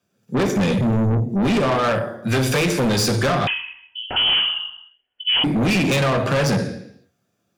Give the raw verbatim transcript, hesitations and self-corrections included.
with me. We are the faithfulness of God. We in our present